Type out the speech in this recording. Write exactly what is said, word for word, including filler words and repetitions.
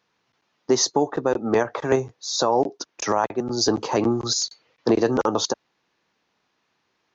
They spoke about Mercury, salt, dragons and kings, and he didn't understand.